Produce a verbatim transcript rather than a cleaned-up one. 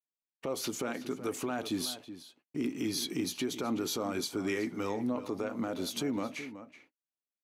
plus the fact that the flat is is is just undersized for the eight mil. Not that that matters too much.